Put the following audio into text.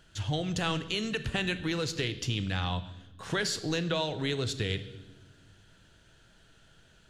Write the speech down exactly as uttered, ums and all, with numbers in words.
hometown independent real estate team now, Chris Lindahl Real Estate.